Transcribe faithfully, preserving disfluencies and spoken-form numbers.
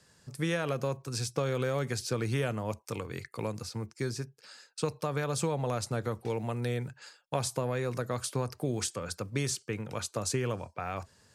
Vielä totta, siis toi oli oikeasti, se oli hieno otteluviikko Lontoossa, mutta kyllä sitten, jos ottaa vielä suomalaisnäkökulman, niin vastaava ilta kaksituhattakuusitoista Bisping vastaa Silva pääottelu.